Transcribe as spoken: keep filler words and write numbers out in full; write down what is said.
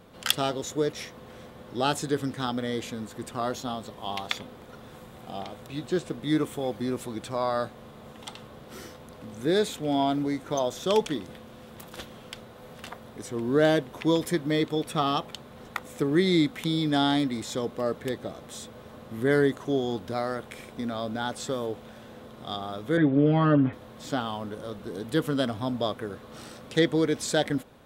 toggle switch, lots of different combinations. Guitar sounds awesome. Uh, just a beautiful, beautiful guitar. This one we call Soapy. It's a red quilted maple top, three P ninety soap bar pickups. Very cool, dark, you know, not so, uh, very warm sound, uh, different than a humbucker. Capable with its second